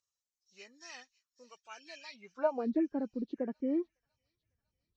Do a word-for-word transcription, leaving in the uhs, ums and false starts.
என்ன உங்க பல்லெல்லாம் இவ்ளோ மஞ்சள் கரை புடிச்சு கிடக்கு?